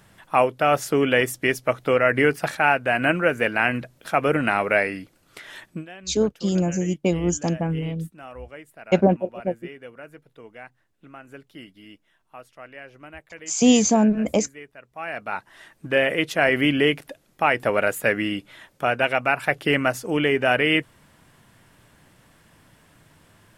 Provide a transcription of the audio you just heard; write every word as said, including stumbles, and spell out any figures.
او تاسو له اسپیس پښتو رادیو څخه د نن ورځې لاند خبرونه اورئ. Chucky, no sé si te gustan también. De pronto, sí, son es د ایچ آی وی لیکت پای ته ورسوي. په دغه برخه کې مسؤل ادارې